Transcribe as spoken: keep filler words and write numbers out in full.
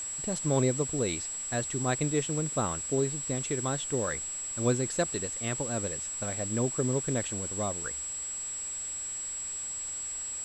The testimony of the police as to my condition when found fully substantiated my story and was accepted as ample evidence that I had no criminal connection with the robbery.